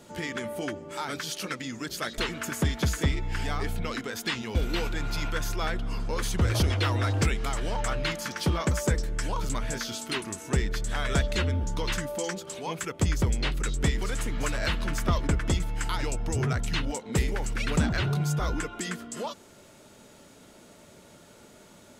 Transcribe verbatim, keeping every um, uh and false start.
Paid in full, I'm just trying to be rich, like nothing to say, just say it. Yeah. If not, you better stay in your war, then G best slide, or else you better shut it down like Drake. Like what? I need to chill out a sec, cause my head's just filled with rage. Aye. Like Kevin, got two phones, one for the P's and one for the babes. What thing? When I ever come start with a beef, Aye. Yo bro, like you what, mate? What? When I ever come start with a beef, what?